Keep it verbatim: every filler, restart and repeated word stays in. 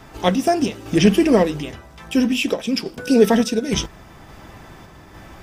而第三点也是最重要的一点，就是必须搞清楚定位发射器的位置。